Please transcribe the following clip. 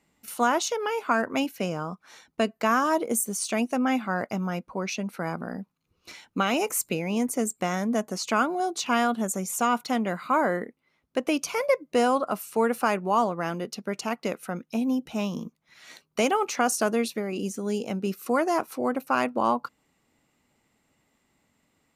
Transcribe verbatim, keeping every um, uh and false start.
Flesh and my heart may fail, but God is the strength of my heart and my portion forever. My experience has been that the strong-willed child has a soft, tender heart, but they tend to build a fortified wall around it to protect it from any pain. They don't trust others very easily, and before that fortified wall